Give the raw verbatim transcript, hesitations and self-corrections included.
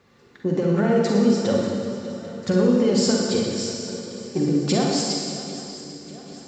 with the right wisdom to rule their subjects and be just